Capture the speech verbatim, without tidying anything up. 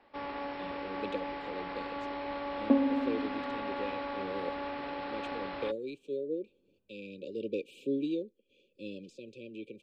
uh, or the darker colored beds. Um, the flavors you tend to get are much more berry forward and a little bit fruitier. Um, sometimes you can